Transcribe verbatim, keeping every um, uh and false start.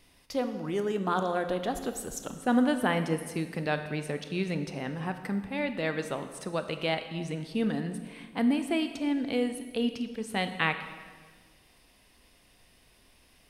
TIM really model our digestive system. Some of the scientists who conduct research using TIM have compared their results to what they get using humans, and they say TIM is eighty percent accurate.